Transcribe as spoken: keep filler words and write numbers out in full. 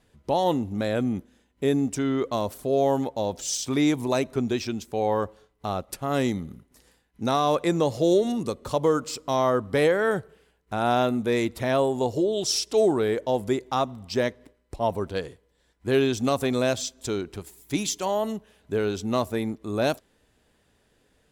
bondmen into a form of slave-like conditions for a time. Now, in the home, the cupboards are bare, and they tell the whole story of the abject poverty. There is nothing less to, to feast on. There is nothing left.